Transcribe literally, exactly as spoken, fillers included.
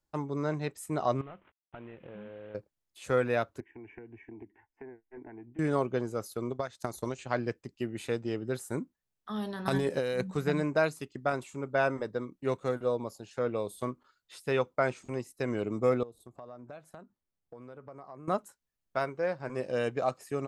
bunların hepsini anlat. Hani eee, şöyle yaptık, şunu şöyle düşündük. Senin hani düğün organizasyonunu baştan sona şu hallettik gibi bir şey diyebilirsin. Aynen Hani e, aynen. kuzenin derse ki ben şunu beğenmedim, yok öyle olmasın, şöyle olsun, işte yok ben şunu istemiyorum, böyle olsun falan dersen onları bana anlat. Ben de hani e, bir aksiyon